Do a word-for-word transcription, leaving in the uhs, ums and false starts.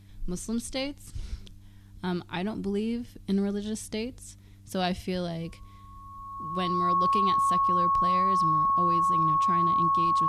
Muslim states. Um, I don't believe in religious states, so I feel like when we're looking at secular players and we're always, you know, trying to engage with